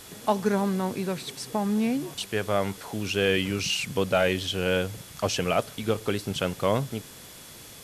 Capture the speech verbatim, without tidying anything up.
ogromną ilość wspomnień. Śpiewam w chórze już bodajże osiem lat. Igor Kolesniczenko.